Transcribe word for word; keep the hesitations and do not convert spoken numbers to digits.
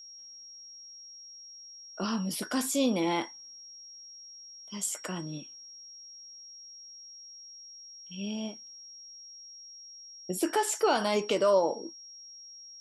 あー、難しいね。確かに。えー、難しくはないけど、